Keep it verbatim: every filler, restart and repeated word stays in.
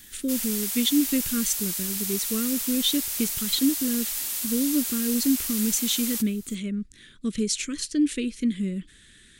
For her, visions of her past lover, with his wild worship, his passionate love, of all the vows and promises she had made to him, of his trust and faith in her.